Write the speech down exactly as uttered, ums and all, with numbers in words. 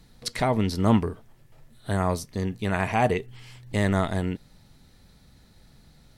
It's Calvin's number. And I was, and you know, I had it. And, uh, and